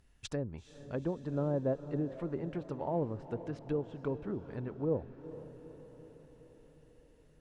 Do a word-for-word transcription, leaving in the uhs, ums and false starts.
Understand me. I don't deny that it is for the interest of all of us that this bill should go through, and it will.